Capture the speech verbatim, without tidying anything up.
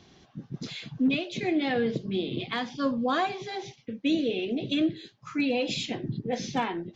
Nature knows me as the wisest being in creation, the sun.